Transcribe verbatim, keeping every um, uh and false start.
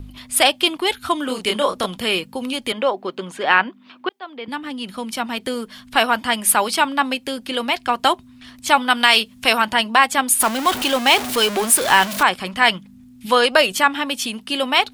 sẽ kiên quyết không lùi tiến độ tổng thể cũng như tiến độ của từng dự án, quyết tâm đến năm hai nghìn không trăm hai mươi tư phải hoàn thành sáu trăm năm mươi tư ki lô mét cao tốc. Trong năm nay, phải hoàn thành ba trăm sáu mươi mốt ki lô mét với bốn dự án phải khánh thành. Với bảy trăm hai mươi chín ki lô mét